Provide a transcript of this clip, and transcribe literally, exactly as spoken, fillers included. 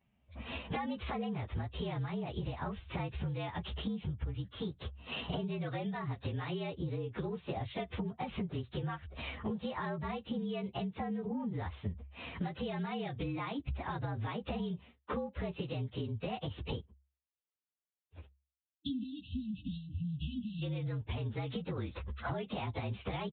Damit verlängert Matthäa Maier ihre Auszeit von der aktiven Politik. Ende November hatte Maier ihre große Erschöpfung öffentlich gemacht und die Arbeit in ihren Ämtern ruhen lassen. Matthäa Maier bleibt aber weiterhin Co-Präsidentin der S P. Pendler Geduld. Heute hat ein Streik